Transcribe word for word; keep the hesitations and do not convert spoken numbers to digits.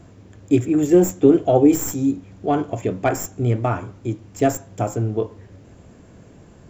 If users don't always see one of your bikes nearby, it just doesn't work.